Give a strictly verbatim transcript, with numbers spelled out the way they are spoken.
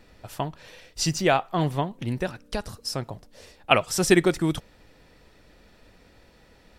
la fin. City à un vingt, l'Inter à quatre cinquante. Alors, ça, c'est les codes que vous trouvez.